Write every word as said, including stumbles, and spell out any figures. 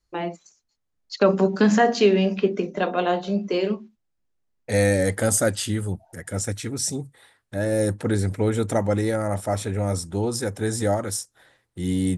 Mas acho que é um pouco cansativo, hein? Porque tem que trabalhar o dia inteiro. É cansativo, é cansativo sim. É, por exemplo, hoje eu trabalhei na faixa de umas doze a treze horas